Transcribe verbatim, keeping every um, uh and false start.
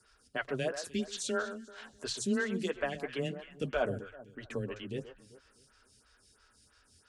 After that speech, sir, the sooner you get back again, the better, retorted Edith.